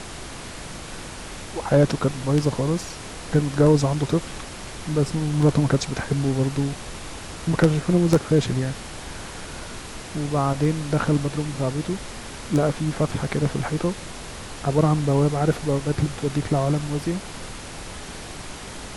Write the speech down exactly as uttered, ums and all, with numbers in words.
وحياته كانت بايظه خالص. كان متجوز عنده طفل بس مراته ما كانتش بتحبه برضه، ما كانش فيه نموذج فاشل يعني. وبعدين دخل البدروم بتاع بيته لقى فيه فتحه كده في الحيطه عباره عن بوابه، عارف البوابات اللي بتوديك لعالم موازي؟